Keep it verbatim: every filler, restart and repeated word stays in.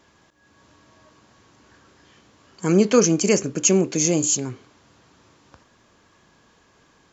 а мне тоже интересно почему ты женщина